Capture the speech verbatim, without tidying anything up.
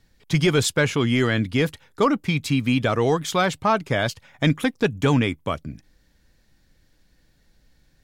To give a special year-end gift, go to ptv.org slash podcast and click the Donate button.